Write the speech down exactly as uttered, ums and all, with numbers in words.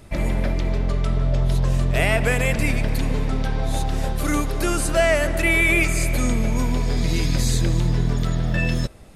E benedictus fructus ventris tui, Iesus.